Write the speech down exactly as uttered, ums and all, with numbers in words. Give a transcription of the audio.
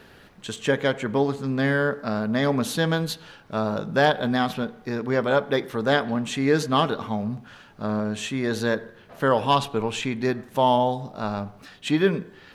Just check out your bulletin there. Uh, Naoma Simmons, uh, that announcement, uh, we have an update for that one. She is not at home. Uh, she is at Farrell Hospital. She did fall. Uh, she didn't